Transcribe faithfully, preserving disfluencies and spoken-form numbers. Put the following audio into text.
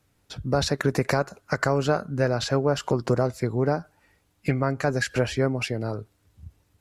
Va ser criticat a causa de la seva escultural figura i manca d'expressió emocional.